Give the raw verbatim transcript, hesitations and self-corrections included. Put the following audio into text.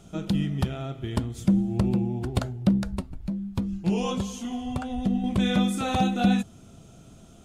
que me abençoou. Oxum, deusa das